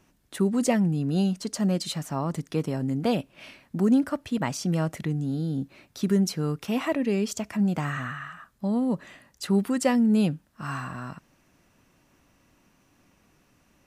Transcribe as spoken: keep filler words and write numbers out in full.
조 부장님이 추천해 주셔서 듣게 되었는데 모닝커피 마시며 들으니 기분 좋게 하루를 시작합니다. 오, 조 부장님, 아,